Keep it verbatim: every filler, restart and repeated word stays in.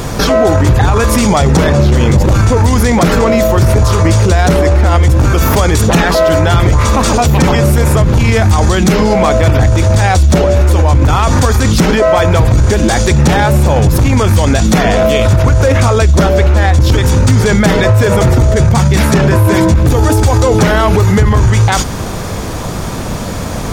Virtual reality, my wet dreams. Perusing my twenty-first century classic comics. The fun is astronomical. I figured since I'm here, I'll renew my galactic passport, so I'm not persecuted by no galactic asshole. Schemers on the ass, yeah, with their holographic hat tricks, using magnetism to pickpocket citizens. Tourists walk around with memory apps.